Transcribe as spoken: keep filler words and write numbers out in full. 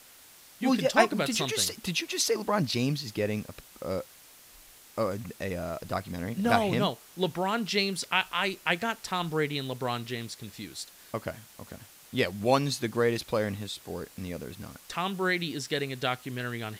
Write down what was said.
You well, can yeah, talk I, about did something. You just say, did you just say LeBron James is getting a a, a, a, a documentary no, about him? No, no. LeBron James, I, I, I got Tom Brady and LeBron James confused. Okay, okay. Yeah, one's the greatest player in his sport and the other is not. Tom Brady is getting a documentary on